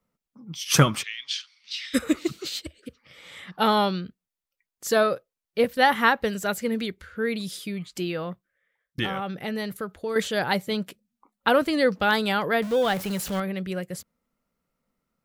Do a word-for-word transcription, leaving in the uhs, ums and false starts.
Chump change. um, so if that happens, that's going to be a pretty huge deal. Yeah. Um, and then for Porsche, I think I don't think they're buying out Red Bull. I think it's more going to be like a